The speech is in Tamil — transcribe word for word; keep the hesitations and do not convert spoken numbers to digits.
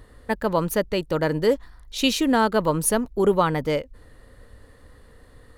சாளக்க வம்சத்தைத் தொடர்ந்து ஷிஷுநாக வம்சம் உருவானது.